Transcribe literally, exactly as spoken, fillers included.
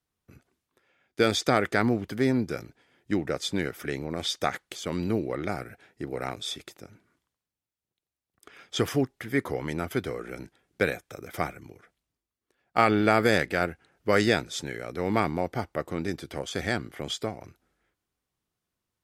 Den starka motvinden gjorde att snöflingorna stack som nålar i våra ansikten. Så fort vi kom innanför dörren berättade farmor. Alla vägar var igensnöade och mamma och pappa kunde inte ta sig hem från stan.